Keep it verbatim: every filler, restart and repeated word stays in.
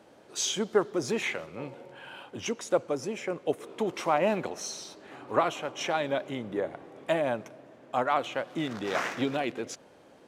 superposition, juxtaposition of two triangles, Russia, China, India, and Russia, India, United States.